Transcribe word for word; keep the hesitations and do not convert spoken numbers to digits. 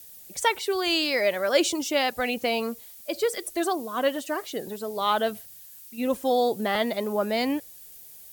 sexually or in a relationship or anything. It's just, it's there's a lot of distractions. There's a lot of beautiful men and women